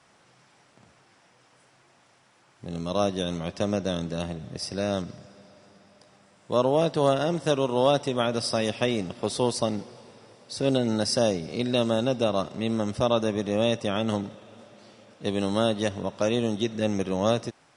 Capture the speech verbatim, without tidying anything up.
من المراجع المعتمدة عند أهل الإسلام، ورواتها أمثل الرواة بعد الصحيحين خصوصا سنن النسائي، إلا ما ندر ممن انفرد بالرواية عنهم ابن ماجه، وقليل جدا من رواة